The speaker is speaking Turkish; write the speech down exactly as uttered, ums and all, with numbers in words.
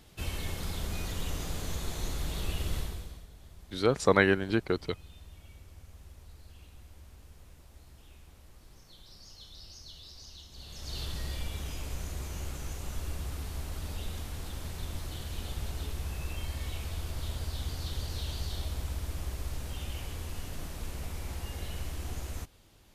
Güzel, sana gelince kötü.